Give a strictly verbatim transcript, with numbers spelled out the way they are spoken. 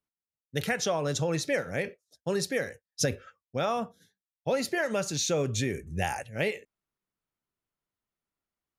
The catch-all is Holy Spirit, right? Holy Spirit. It's like, well, Holy Spirit must have showed Jude that, right?